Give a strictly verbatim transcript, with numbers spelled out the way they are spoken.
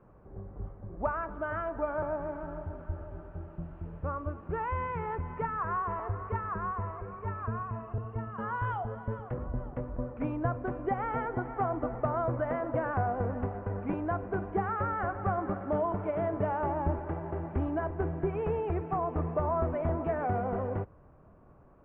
Watch my world from the gray sky, sky, sky, sky. Oh, clean up the desert from the bombs and guns. Clean up the sky from the smoke and dust. Clean up the sea for the boys and girls.